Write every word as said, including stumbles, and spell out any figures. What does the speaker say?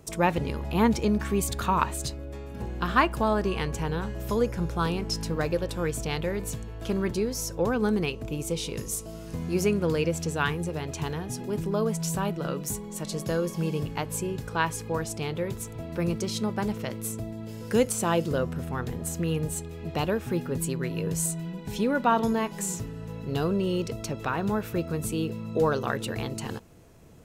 revenue and increased cost. A high-quality antenna, fully compliant to regulatory standards, can reduce or eliminate these issues. Using the latest designs of antennas with lowest side lobes, such as those meeting E T S I Class four standards, bring additional benefits. Good side lobe performance means better frequency reuse, fewer bottlenecks, no need to buy more frequency or larger antenna.